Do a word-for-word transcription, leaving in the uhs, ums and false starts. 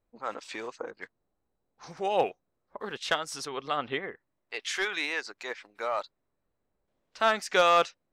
What kind of fuel failure? Whoa! What were the chances it would land here? It truly is a gift from God. Thanks, God!